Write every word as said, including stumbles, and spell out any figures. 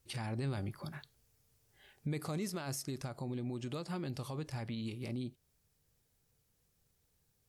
کرده و میکنن. مکانیزم اصلی تکامل موجودات هم انتخاب طبیعیه، یعنی